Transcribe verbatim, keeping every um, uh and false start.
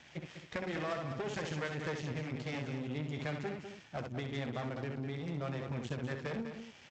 Can we rely on the four station radio station here in Cairns and Yinki country at the B B M Bummer meeting, ninety-eight point seven F M.